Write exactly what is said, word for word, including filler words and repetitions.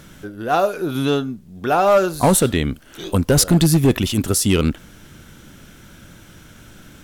Außerdem, und das könnte Sie wirklich interessieren,